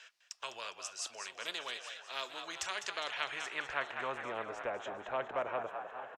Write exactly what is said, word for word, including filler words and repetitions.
Oh, well, it was this morning. But anyway, uh, we talked about how his impact goes beyond the statue. We talked about how the